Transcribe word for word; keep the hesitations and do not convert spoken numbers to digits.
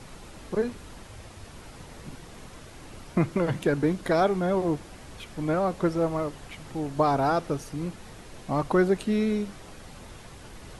Oi? Que é bem caro, né? O, tipo, não é uma coisa uma- tipo barata assim. É uma coisa que